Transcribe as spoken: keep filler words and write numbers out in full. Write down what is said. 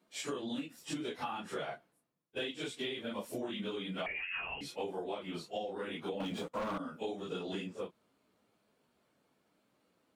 extra length to the contract. They just gave him a forty million dollars over what he was already going to earn over the length of